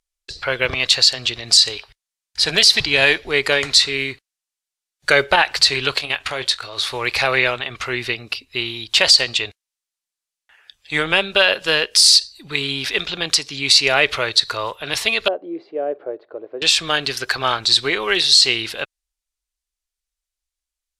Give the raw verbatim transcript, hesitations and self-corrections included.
programming a chess engine in C. So in this video we're going to go back to looking at protocols before we carry on improving the chess engine. You remember that we've implemented the U C I protocol, and the thing about the U C I protocol, if I just remind you of the commands, is we always receive a